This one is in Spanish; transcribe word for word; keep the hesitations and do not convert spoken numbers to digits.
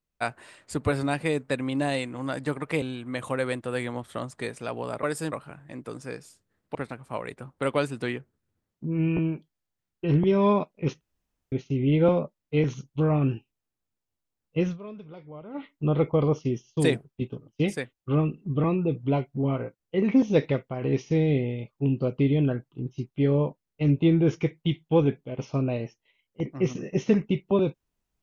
Su personaje termina en una, yo creo que el mejor evento de Game of Thrones, que es la boda. Por eso es roja, entonces, personaje favorito. Pero ¿cuál es el tuyo? Mm, el mío es recibido es Bron. ¿Es Bron de Blackwater? No recuerdo si es Sí, su título, ¿sí? sí. Bron, Bron de Blackwater. Él desde que aparece junto a Tyrion al principio, entiendes qué tipo de persona es. Él Es, Ujú, es el tipo de